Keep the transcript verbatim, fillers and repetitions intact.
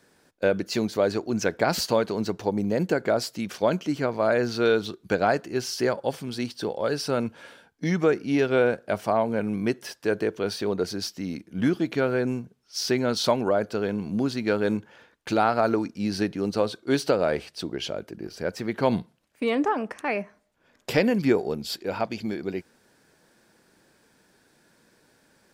äh, beziehungsweise unser Gast heute, unser prominenter Gast, die freundlicherweise bereit ist, sehr offen sich zu äußern über ihre Erfahrungen mit der Depression. Das ist die Lyrikerin, Singer, Songwriterin, Musikerin Clara Luise, die uns aus Österreich zugeschaltet ist. Herzlich willkommen. Vielen Dank. Hi. Kennen wir uns, habe ich mir überlegt.